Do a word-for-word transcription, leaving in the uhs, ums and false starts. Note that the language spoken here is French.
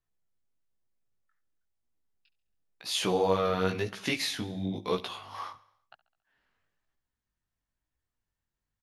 Sur euh, Netflix ou autre?